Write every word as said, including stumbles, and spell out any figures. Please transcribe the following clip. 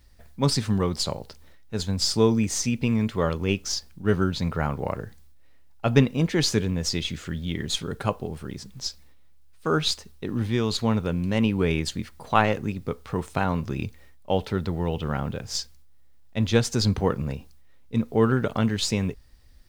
mostly from road salt, has been slowly seeping into our lakes, rivers, and groundwater. I've been interested in this issue for years for a couple of reasons. First, it reveals one of the many ways we've quietly but profoundly altered the world around us. And just as importantly, in order to understand the